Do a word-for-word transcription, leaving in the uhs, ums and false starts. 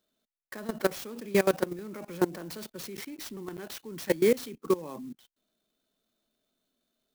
Cada terçó triava també uns representants específics nomenats consellers i prohoms.